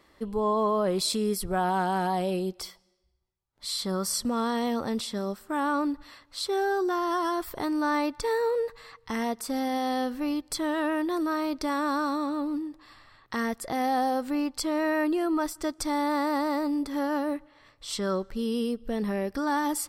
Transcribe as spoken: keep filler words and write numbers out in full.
Boy, she's right. She'll smile and she'll frown, she'll laugh and lie down, at every turn and lie down. At every turn you must attend her. She'll peep in her glass,